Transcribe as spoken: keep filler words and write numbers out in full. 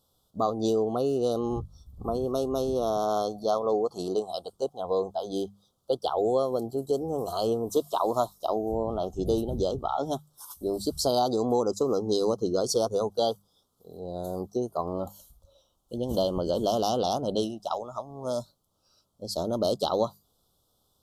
bao nhiêu mấy mấy mấy mấy uh, giao lưu thì liên hệ trực tiếp nhà vườn, tại vì cái chậu bên số chín ngại mình ship chậu thôi, chậu này thì đi nó dễ vỡ ha. Dù ship xe, dù mua được số lượng nhiều thì gửi xe thì ok, thì, uh, chứ còn cái vấn đề mà gửi lẻ lẻ lẻ này đi chậu nó không uh, sợ nó bể chậu á.